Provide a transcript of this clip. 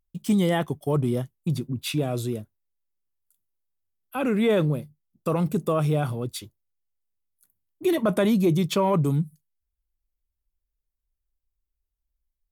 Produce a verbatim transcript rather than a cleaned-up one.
ike inye ya akụkụ ọdụ ya iji kpuchie azụ ya. Arịrịọ enwe tọrọ nkịta ọhịa ahụ ọchị. Gịnị kpatara ị ga-eji chọọ ọdụ m?